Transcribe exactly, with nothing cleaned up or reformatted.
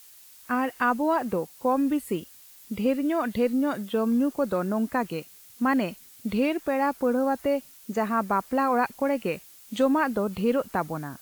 ᱟᱨ ᱟᱵᱚᱣᱟᱜ ᱫᱚ ᱠᱚᱢ ᱵᱤᱥᱤ ᱰᱷᱮᱨ ᱧᱚᱜ ᱰᱷᱮᱨ ᱧᱚᱜ ᱡᱚᱢ ᱧᱩ ᱠᱚᱫᱚ ᱱᱚᱝᱠᱟ ᱜᱮ ᱢᱟᱱᱮ ᱰᱷᱮᱨ ᱯᱮᱲᱟ ᱯᱟᱹᱲᱦᱟᱹ ᱟᱛᱮ ᱡᱟᱦᱟᱸ ᱵᱟᱯᱞᱟ ᱚᱲᱟᱜ ᱠᱚᱨᱮ ᱜᱮ ᱡᱚᱢᱟᱜ ᱫᱚ ᱰᱷᱮᱨᱚᱜ ᱛᱟᱵᱚᱱᱟ᱾